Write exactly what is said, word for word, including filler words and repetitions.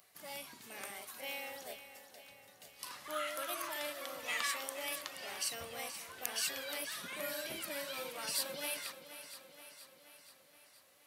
Play my fair lady. Wooden clay will wash away, wash away, wash away. Wooden clay will wash away.